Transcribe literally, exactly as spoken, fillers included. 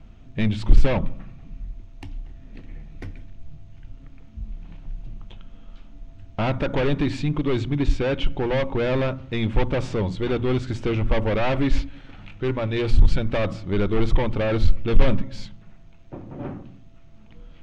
Em discussão? Ata quarenta e cinco, dois mil e sete, coloco ela em votação. Os vereadores que estejam favoráveis permaneçam sentados. Vereadores contrários, levantem-se.